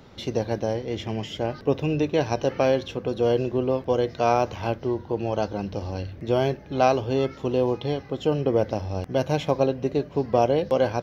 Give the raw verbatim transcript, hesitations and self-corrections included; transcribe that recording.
বেশি দেখা দেয় এই সমস্যা। প্রথম দিকে হাতে পায়ের ছোট জয়েন্টগুলো, পরে কাঁধ, হাঁটু, কোমর আক্রান্ত হয়। জয়েন্ট লাল হয়ে ফুলে ওঠে, প্রচন্ড ব্যথা হয়। ব্যথা সকালের দিকে খুব বাড়ে, পরে হাত